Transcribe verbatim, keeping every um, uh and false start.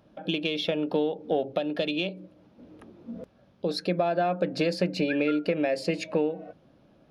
Application को open करिए। उसके बाद आप जिस जीमेल के मैसेज को